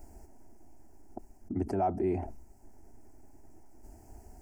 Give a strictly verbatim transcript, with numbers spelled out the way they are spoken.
بتلعب ايه؟